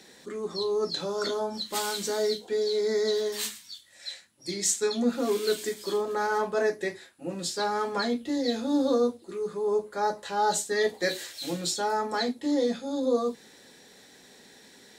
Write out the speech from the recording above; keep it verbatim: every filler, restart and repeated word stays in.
रूहो धरम पांजाई पे this महौलती corona बरते मुनसा माइटे हो क्रूहो काथा सेट मुनसा माइटे हो।